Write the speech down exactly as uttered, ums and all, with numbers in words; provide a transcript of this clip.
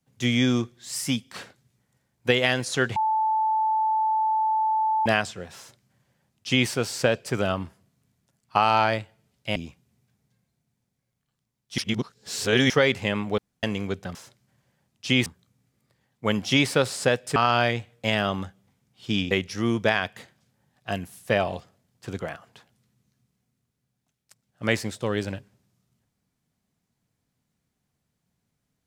do you seek? They answered, Nazareth. Jesus said to them, I am. You betrayed him with ending with them. Jesus, when Jesus said to them, I am he, they drew back and fell to the ground. Amazing story, isn't it?